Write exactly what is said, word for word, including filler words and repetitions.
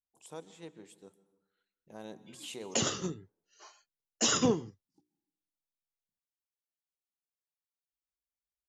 Sadece şey yapıyor işte. Yani bir kişiye vuruyor.